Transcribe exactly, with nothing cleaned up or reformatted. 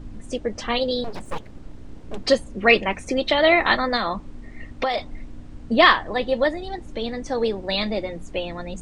super tiny, just like just right next to each other. I don't know. But yeah, like it wasn't even Spain until we landed in Spain when they